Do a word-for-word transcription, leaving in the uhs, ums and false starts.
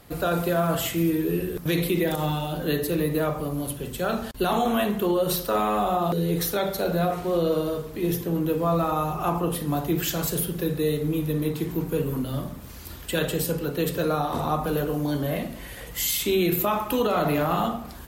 Realitatea și vechirea rețelei de apă în mod special. La momentul ăsta, extracția de apă este undeva la aproximativ șase sute de mii de metri cub pe lună, ceea ce se plătește la apele române, și facturarea